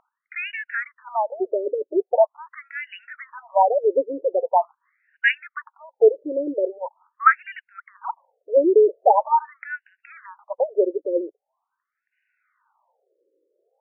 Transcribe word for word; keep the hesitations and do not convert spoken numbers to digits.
క్రీడా కార్యక్రమాలు దాదాపు ప్రత్యేకంగా లింగ భేదం ద్వారా విభజించబడతాయి. అయినప్పటికీ పురుషులు మరియు మహిళల పోటీలు రెండు సాధారణంగా ఒకే వేదికపై జరుగుతాయి.